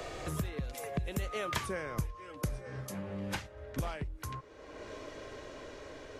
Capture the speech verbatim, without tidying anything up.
in the M-Town. Like